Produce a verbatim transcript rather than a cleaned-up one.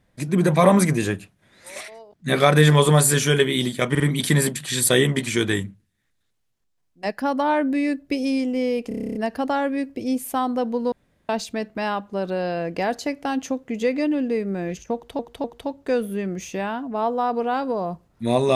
Gitti bir de paramız gidecek. Oo, Ya kardeşim o zaman size şöyle bir iyilik yapayım. İkinizi bir kişi sayayım bir kişi ödeyin. ne kadar büyük bir iyilik, ne kadar büyük bir ihsanda bulunmuş Haşmet Meyapları. Gerçekten çok yüce gönüllüymüş, çok tok tok tok gözlüymüş ya. Vallahi bravo. Vallahi